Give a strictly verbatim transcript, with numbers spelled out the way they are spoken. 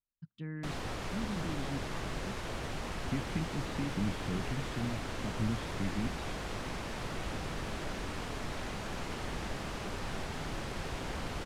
Doctors, Do you think we'll see the resurgence in Oculus three D?